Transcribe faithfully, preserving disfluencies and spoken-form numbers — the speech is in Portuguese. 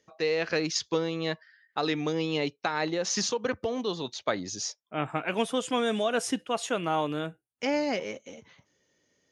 Inglaterra, Espanha, Alemanha, Itália, se sobrepondo aos outros países. Uhum. É como se fosse uma memória situacional, né? É, é,